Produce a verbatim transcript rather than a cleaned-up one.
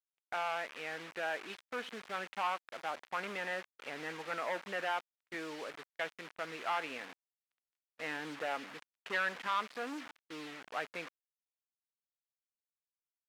uh, and uh, each person is going to talk about twenty minutes, and then we're going to open it up to a discussion from the audience. And um, Karen Thompson, who I think